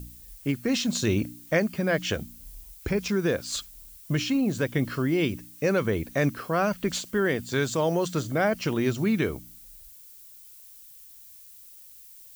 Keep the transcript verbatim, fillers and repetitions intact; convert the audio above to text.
Efficiency and connection. Picture this: machines that can create, innovate, and craft experiences almost as naturally as we do.